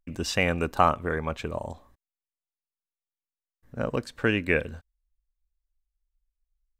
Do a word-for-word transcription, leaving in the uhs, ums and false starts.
to sand the top very much at all. That looks pretty good.